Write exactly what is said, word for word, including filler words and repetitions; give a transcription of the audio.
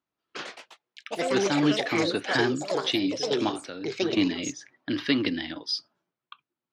The sandwich comes with ham, cheese, tomatoes, mayonnaise, and fingernails.